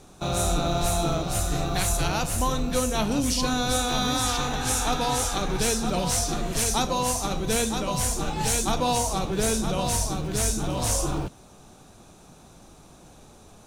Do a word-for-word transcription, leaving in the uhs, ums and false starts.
نسب ماند و نهوشم ابا عبدالله ابا عبدالله ابا عبدالله